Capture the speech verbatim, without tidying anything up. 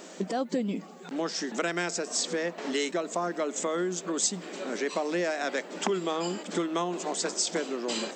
Résultat obtenu. Moi, je suis vraiment satisfait. Les golfeurs, golfeuses aussi. J'ai parlé avec tout le monde, puis tout le monde sont satisfaits de la journée.